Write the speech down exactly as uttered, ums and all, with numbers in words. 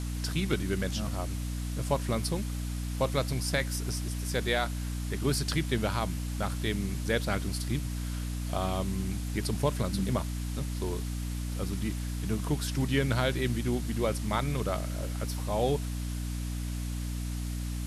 Triebe, die wir Menschen ja. haben. Eine Fortpflanzung. Fortpflanzung, Sex ist, ist, ist ja der, der größte Trieb, den wir haben, nach dem Selbsterhaltungstrieb. Ähm, geht es um Fortpflanzung, mhm. immer. Ne? So, also die, wenn du guckst, Studien halt eben, wie du, wie du als Mann oder als Frau